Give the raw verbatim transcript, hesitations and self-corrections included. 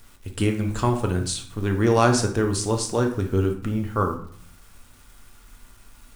It gave them confidence, for they realized that there was less likelihood of being hurt.